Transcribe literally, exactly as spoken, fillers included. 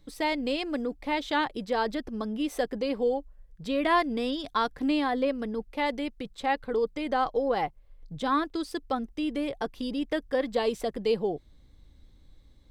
कुसै नेहे मनुक्खै शा इजाजत मंगी सकदे हो जेह्ड़ा नेईं आखने आह्‌ले मनुक्खै दे पिच्छै खड़ोते दा होऐ, जां तुस पंक्ति दे अखीरी तक्कर जाई सकदे हो।